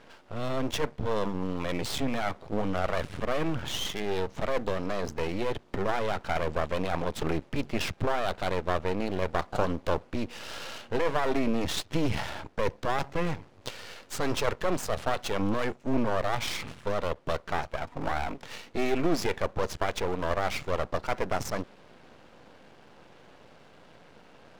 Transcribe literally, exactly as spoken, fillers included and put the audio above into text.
Încep emisiunea cu un refren și fredonez de ieri: ploaia care va veni a moțului Pitiș, ploaia care va veni le va contopi, le va liniști pe toate. Să încercăm să facem noi un oraș fără păcate. Acum e iluzie că poți face un oraș fără păcate, dar să